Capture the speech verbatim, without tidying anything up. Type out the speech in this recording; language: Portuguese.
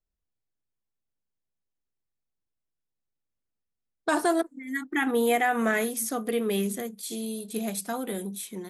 Torta holandesa, pra mim, era mais sobremesa de, de restaurante, né?